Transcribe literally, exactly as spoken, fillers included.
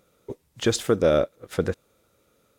just for the for the